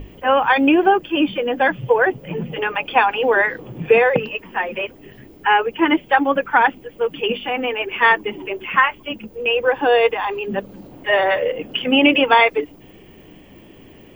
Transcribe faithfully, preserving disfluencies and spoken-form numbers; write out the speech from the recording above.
So our new location is our fourth in Sonoma County. We're very excited. Uh, we kind of stumbled across this location, and it had this fantastic neighborhood. I mean, the the community vibe is